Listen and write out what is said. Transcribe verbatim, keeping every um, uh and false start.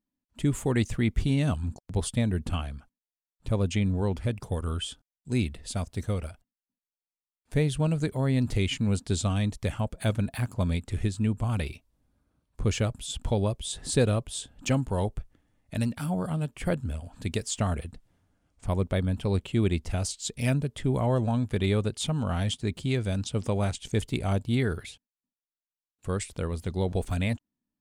two forty-three p m Global Standard Time. Telegene World Headquarters, Lead, South Dakota. Phase one of the orientation was designed to help Evan acclimate to his new body. Push-ups, pull-ups, sit-ups, jump rope, and an hour on a treadmill to get started, followed by mental acuity tests and a two-hour-long video that summarized the key events of the last fifty-odd years. First, there was the global financial